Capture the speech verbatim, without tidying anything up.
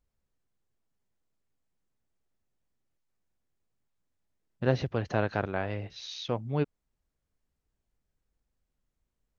Gracias por estar, Carla. eh, sos muy